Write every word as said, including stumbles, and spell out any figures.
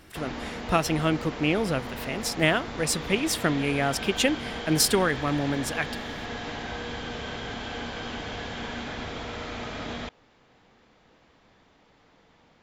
Passing home-cooked meals over the fence. Now, recipes from Yee Yaa's kitchen and the story of one woman's act.